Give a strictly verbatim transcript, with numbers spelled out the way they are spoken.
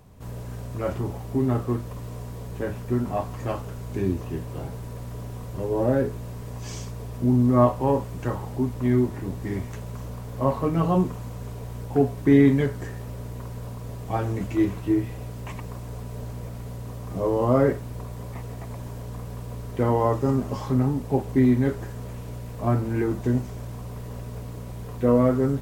la suhkunakut sestun aksaktiisipä. Avai unnaako tahkut niusuki. Akhanakam koppiinek annikihti. Avai tawagan akhanam koppiinek anluten. Tawagan